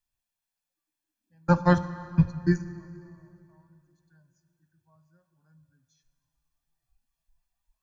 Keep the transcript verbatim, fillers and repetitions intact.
In the first centuries of the town existence, it was a wooden bridge.